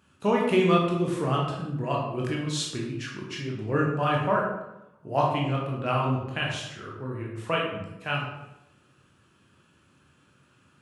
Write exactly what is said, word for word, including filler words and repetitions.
Toy came up to the front and brought with him a speech which he had learned by heart, walking up and down the pasture where he had frightened the cow.